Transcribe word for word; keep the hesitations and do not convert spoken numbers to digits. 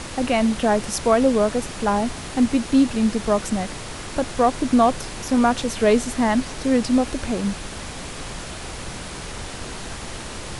again tried to spoil the work as a fly and bit deeply into Brok's neck, but Brok did not so much as raise his hand to rid him of the pain.